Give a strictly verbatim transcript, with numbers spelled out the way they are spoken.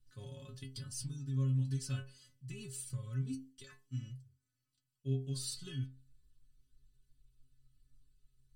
ska dricka en smoothie varje månad. Det är så här, det är för mycket. Mm. Och, och slut